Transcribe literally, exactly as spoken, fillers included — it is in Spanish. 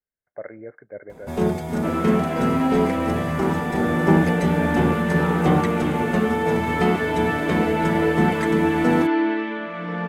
parrillas que te arriendan.